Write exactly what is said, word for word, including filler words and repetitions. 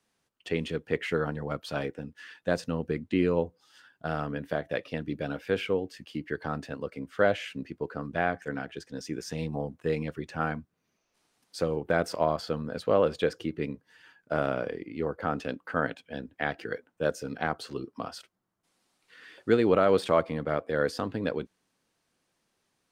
change a picture on your website, then that's no big deal. Um, in fact, that can be beneficial to keep your content looking fresh, and people come back. They're not just going to see the same old thing every time. So that's awesome, as well as just keeping uh, your content current and accurate. That's an absolute must. Really, what I was talking about there is something that would